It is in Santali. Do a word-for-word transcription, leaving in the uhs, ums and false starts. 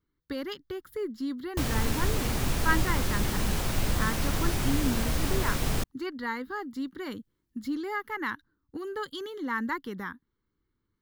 ᱯᱮᱨᱮᱡ ᱴᱮᱠᱥᱤ ᱡᱤᱯ ᱨᱮᱱ ᱰᱨᱟᱭᱵᱷᱟᱨ ᱞᱮ ᱯᱟᱸᱡᱟᱭ ᱠᱟᱱ ᱛᱟᱦᱮᱸ ᱟᱨ ᱡᱚᱠᱷᱚᱱ ᱤᱧ ᱧᱮᱞ ᱠᱮᱫᱮᱭᱟ ᱡᱮ ᱰᱨᱟᱭᱵᱷᱟᱨ ᱡᱤᱯ ᱨᱮᱭ ᱡᱷᱤᱞᱟᱹ ᱟᱠᱟᱱᱟ ᱩᱱᱫᱚ ᱤᱧᱤᱧ ᱞᱟᱸᱫᱟ ᱠᱮᱫᱟ ᱾